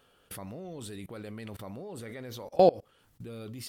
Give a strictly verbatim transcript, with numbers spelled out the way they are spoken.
famose, di quelle meno famose, che ne so, o di